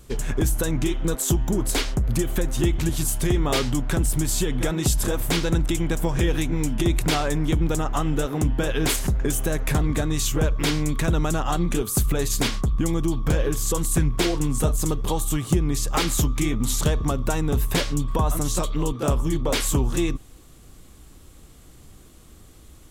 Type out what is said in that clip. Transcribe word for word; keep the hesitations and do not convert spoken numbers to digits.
Ist dein Gegner zu gut? Dir fällt jegliches Thema. Du kannst mich hier gar nicht treffen, denn entgegen der vorherigen Gegner in jedem deiner anderen Battles ist er kann gar nicht rappen, keine meiner Angriffsflächen. Junge, du battlest sonst den Bodensatz, damit brauchst du hier nicht anzugeben. Schreib mal deine fetten Bars, anstatt nur darüber zu reden.